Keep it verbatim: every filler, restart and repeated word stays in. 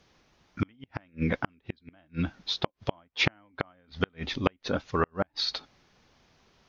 Li Heng and his men stopped by Chao Gai's village later for a rest.